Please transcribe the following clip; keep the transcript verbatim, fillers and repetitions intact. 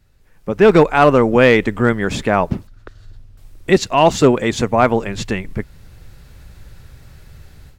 but they'll go out of their way to groom your scalp. It's also a survival instinct.